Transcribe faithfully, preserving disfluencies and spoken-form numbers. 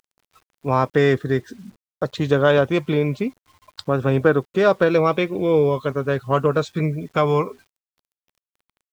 वहाँ पे फिर एक अच्छी जगह आ जाती है प्लेन सी, बस वहीं पे रुक के। और पहले वहाँ पे एक वो हुआ करता था, एक हॉट वाटर स्प्रिंग का वो।